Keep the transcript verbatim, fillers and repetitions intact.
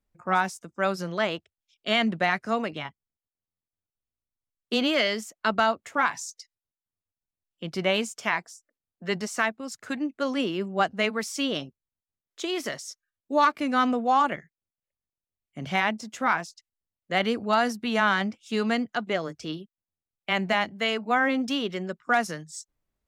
across the frozen lake and back home again. It is about trust. In today's text, the disciples couldn't believe what they were seeing. Jesus walking on the water, and had to trust that it was beyond human ability and that they were indeed in the presence